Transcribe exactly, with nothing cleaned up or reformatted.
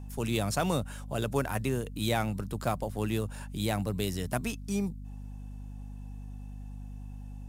portfolio yang sama walaupun ada yang bertukar portfolio yang berbeza. Tapi im-